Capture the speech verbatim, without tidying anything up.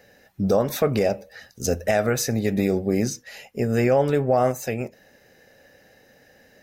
Don't forget that everything you deal with is the only one thing